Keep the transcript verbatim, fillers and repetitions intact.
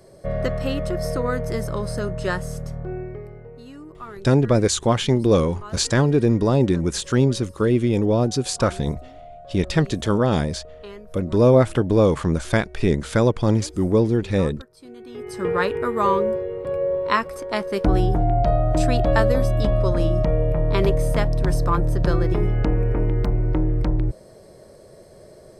The Page of Swords is also just. You are stunned by the squashing blow, astounded and blinded with streams of gravy and wads of stuffing, he attempted to rise, but blow after blow from the fat pig fell upon his bewildered head. Opportunity to right a wrong, act ethically, treat others equally, and accept responsibility.